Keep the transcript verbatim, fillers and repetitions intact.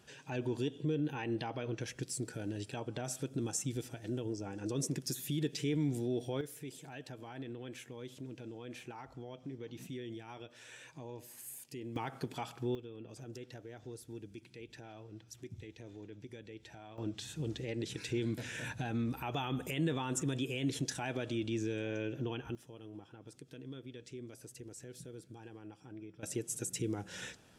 Algorithmen einen dabei unterstützen können. Ich glaube, das wird eine massive Veränderung sein. Ansonsten gibt es viele Themen, wo häufig alter Wein in neuen Schläuchen unter neuen Schlagworten über die vielen Jahre auf den Markt gebracht wurde und aus einem Data Warehouse wurde Big Data und aus Big Data wurde Bigger Data und, und ähnliche Themen. ähm, aber am Ende waren es immer die ähnlichen Treiber, die diese neuen Anforderungen machen. Aber es gibt dann immer wieder Themen, was das Thema Self-Service meiner Meinung nach angeht, was jetzt das Thema